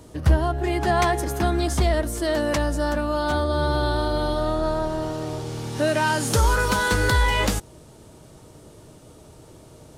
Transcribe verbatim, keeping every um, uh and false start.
Только предательство мне сердце разорвало. Разорвано.